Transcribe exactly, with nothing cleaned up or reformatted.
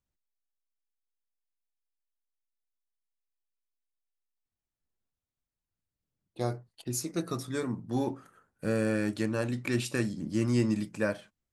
Ya kesinlikle katılıyorum. Bu e, genellikle işte yeni yenilikler.